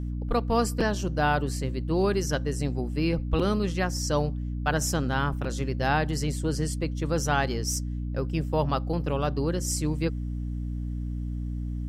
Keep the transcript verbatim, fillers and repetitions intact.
O propósito é ajudar os servidores a desenvolver planos de ação para sanar fragilidades em suas respectivas áreas. É o que informa a controladora Silvia